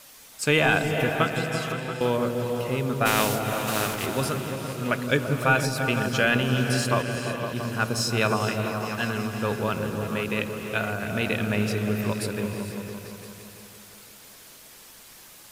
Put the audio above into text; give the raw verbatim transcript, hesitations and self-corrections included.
So yeah, the Function Store came about, um, it wasn't, like OpenFaz has been a journey to stop, you can have a C L I, and then we built one and we made it, uh, made it amazing with lots of info.